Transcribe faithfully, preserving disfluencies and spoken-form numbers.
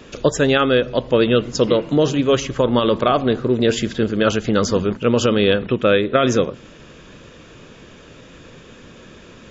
Oceniamy odpowiednio co do możliwości formalno-prawnych, również i w tym wymiarze finansowym, że możemy je tutaj realizować.